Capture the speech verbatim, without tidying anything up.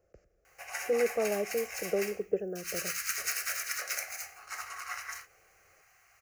Семипалатинск, дом губернатора.